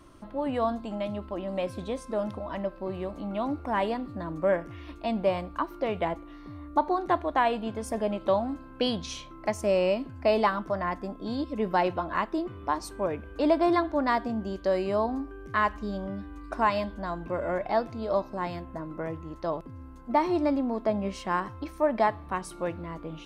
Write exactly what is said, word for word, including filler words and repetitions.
po yun, tingnan nyo po yung messages doon kung ano po yung inyong client number. And then, after that, mapunta po tayo dito sa ganitong page kasi kailangan po natin i-revive ang ating password. Ilagay lang po natin dito yung ating client number or L T O client number dito. Dahil nalimutan nyo siya, i-forgot password natin siya.